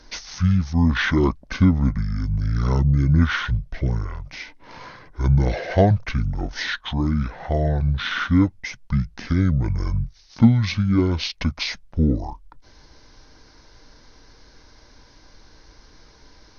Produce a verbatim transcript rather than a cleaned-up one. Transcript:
feverish activity in the ammunition plants, and the hunting of stray Han ships became an enthusiastic sport.